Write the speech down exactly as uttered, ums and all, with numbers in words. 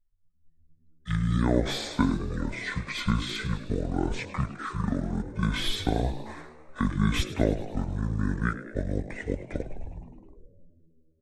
y enseigne successivement la sculpture, le dessin et l'estampe numérique pendant trente ans.